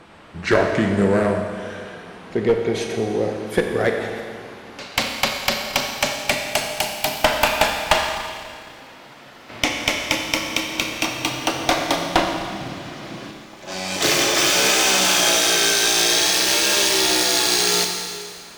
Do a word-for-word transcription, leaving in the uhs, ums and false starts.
jockeying around to get this to uh, fit right.